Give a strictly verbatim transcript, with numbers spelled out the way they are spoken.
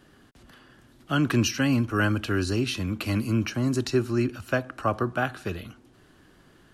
Unconstrained parameterization can intransitively affect proper backfitting.